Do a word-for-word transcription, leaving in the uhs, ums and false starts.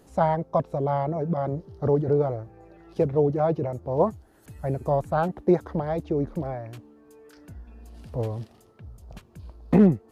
sang cọt xà la nó bàn rồi rửa chết rồi cho chỉ đàn phố hay là có sáng tiệc máy chui máy